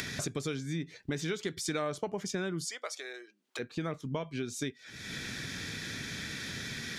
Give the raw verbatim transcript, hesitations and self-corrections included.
C'est pas ça que je dis. Mais c'est juste que pis c'est dans le sport professionnel aussi, parce que t'es impliqué dans le football, puis je le sais.